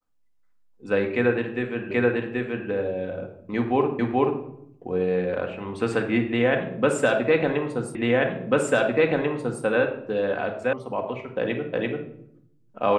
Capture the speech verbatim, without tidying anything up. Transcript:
زي كده دير ديفل كده دير ديفل نيو بورن نيو بورن وعشان مسلسل جديد ليه يعني. بس قبل كده كان ليه مسلسل ليه يعني بس قبل كده كان ليه مسلسلات، آه، اجزاء سبعتاشر تقريبا تقريبا، او